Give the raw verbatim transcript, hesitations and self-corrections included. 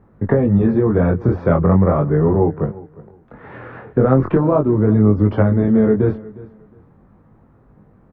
якая не з'яўляецца сябрам Рады Еўропы. Іранскія ўлады ўвялі надзвычайныя меры бяспекі